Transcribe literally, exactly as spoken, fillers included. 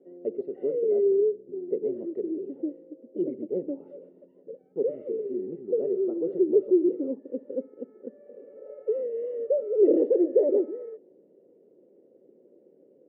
Hay que ser fuerte, madre. Tenemos que vivir. Y viviremos. Podemos elegir mil lugares bajo ese hermoso cielo. ¡Cierra esa ventana!